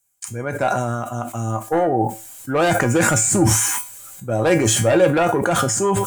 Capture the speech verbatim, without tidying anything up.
באמת האור לא היה כזה חשוף, והרגש והלב לא היה כל כך חשוף,